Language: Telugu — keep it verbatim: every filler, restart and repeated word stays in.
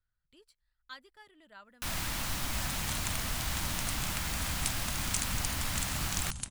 అధికారులు రావడం